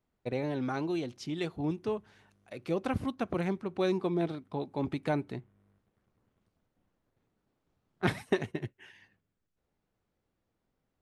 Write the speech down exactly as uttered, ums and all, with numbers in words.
Agregan el mango y el chile junto. Eh, ¿Qué otra fruta, por ejemplo, pueden comer co- con picante?